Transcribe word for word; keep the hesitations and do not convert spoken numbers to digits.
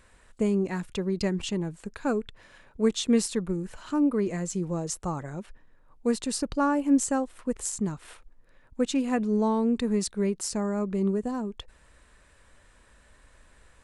thing after redemption of the coat, which Mister Booth, hungry as he was thought of, was to supply himself with snuff, which he had long to his great sorrow been without.